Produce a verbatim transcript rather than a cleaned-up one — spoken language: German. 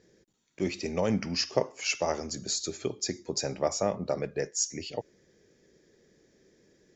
Durch den neuen Duschkopf sparen Sie bis zu vierzig Prozent Wasser und damit letztlich auch